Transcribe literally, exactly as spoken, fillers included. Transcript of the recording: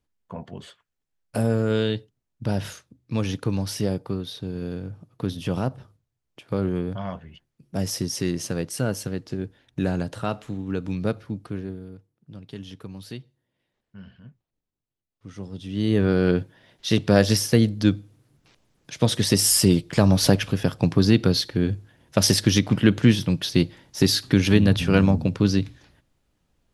Qu'en penses? Euh, bah, f- moi j'ai commencé à cause, euh, à cause du rap. Tu vois, le, Ah oui. bah, c'est, c'est, ça va être ça, ça va être euh, la, la trap ou la boom bap ou que je- dans lequel j'ai commencé. Mhm. Aujourd'hui, euh, j'ai pas, j'essaye de. Je pense que c'est c'est clairement ça que je préfère composer parce que. Enfin, c'est ce que j'écoute le plus, donc c'est c'est ce que je vais naturellement composer.